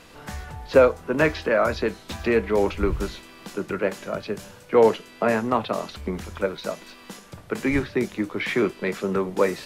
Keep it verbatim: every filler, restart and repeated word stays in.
So the next day I said to dear George Lucas, the director, I said, George, I am not asking for close-ups, but do you think you could shoot me from the waist